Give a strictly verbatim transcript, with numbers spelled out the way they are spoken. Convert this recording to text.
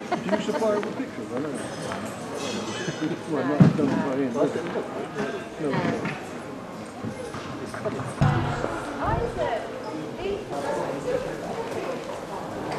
Do you supply all the pictures? I know. Well, not done by him, does it? No. Isaac!